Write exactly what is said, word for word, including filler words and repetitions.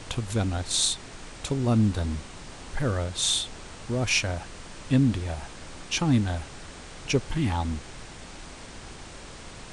to Venice, to London, Paris, Russia, India, China, Japan.